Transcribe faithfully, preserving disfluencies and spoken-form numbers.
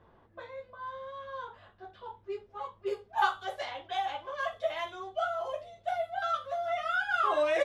แม่งมากกระทบวิบวับวิบวับกระแสงแดดมากแกรู้เปล่าดีใจมากเลยอ่ะโอ้ย